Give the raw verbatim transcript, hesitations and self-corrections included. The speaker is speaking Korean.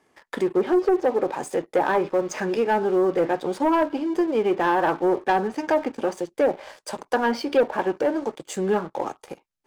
그리고 현실적으로 봤을 때 '아 이건 장기간으로 내가 좀 소화하기 힘든 일이다.'라고 라는 생각이 들었을 때 적당한 시기에 발을 빼는 것도 중요한 것 같아.